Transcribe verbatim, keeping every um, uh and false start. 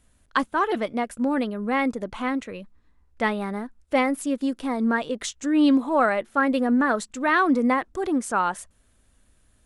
I thought of it next morning and ran to the pantry. Diana, fancy if you can my extreme horror at finding a mouse drowned in that pudding sauce.